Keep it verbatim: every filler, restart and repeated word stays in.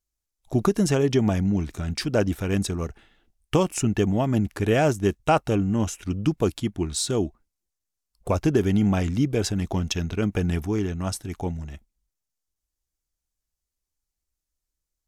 Cu cât înțelegem mai mult că, în ciuda diferențelor, toți suntem oameni creați de Tatăl nostru după chipul Său, cu atât devenim mai liberi să ne concentrăm pe nevoile noastre comune.